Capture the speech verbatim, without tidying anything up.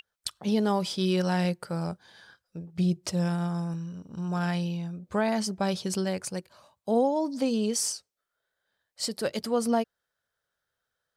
You know, he like uh, beat um, my breast by his legs, like all this. So it was like